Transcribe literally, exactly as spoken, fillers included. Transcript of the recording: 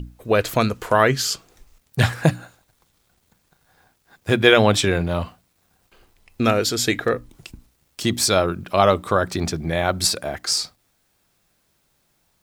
where to find the price. They don't want you to know. No, it's a secret. Keeps uh, auto-correcting to Nabs X.